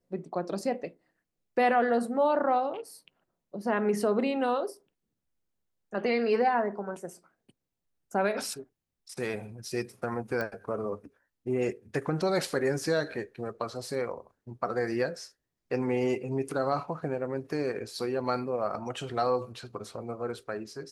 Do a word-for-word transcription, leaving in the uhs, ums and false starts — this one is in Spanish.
veinticuatro siete. Pero los morros, o sea, mis sobrinos, no tienen ni idea de cómo es eso, ¿sabes? Sí, sí, sí, totalmente de acuerdo. Y te cuento una experiencia que, que me pasó hace oh, un par de días. En mi, en mi trabajo generalmente estoy llamando a muchos lados, muchas personas, varios países.